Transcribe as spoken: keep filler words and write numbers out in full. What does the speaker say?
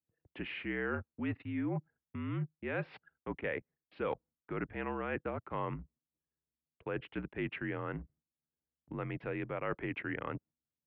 to share with you. Hmm? Yes? Okay. So go to panel riot dot com, pledge to the Patreon. Let me tell you about our Patreon.